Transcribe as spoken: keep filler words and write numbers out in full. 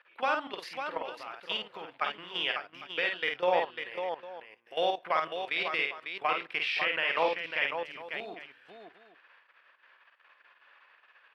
quando si trova in compagnia di belle donne o quando vede qualche scena erotica in tivù,